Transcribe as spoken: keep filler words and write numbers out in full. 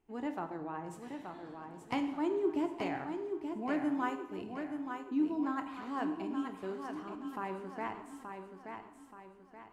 What if otherwise? What if otherwise? And when you get there, when you get more than likely, more than likely, you will not have any of those top five regrets. Five regrets. Five regrets.